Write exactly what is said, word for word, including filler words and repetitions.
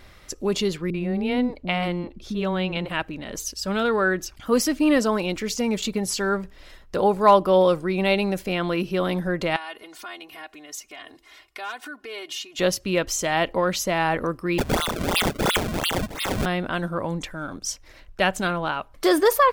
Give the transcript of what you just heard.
which is reunion and healing and happiness. So in other words, Josefina is only interesting if she can serve the overall goal of reuniting the family, healing her dad, and finding happiness again. God forbid she just be upset or sad or grieve time on her own terms. That's not allowed. Does this